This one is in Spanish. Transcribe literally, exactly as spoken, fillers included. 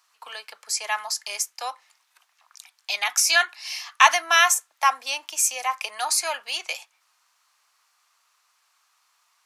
y que pusiéramos esto en acción. Además, también quisiera que no se olvide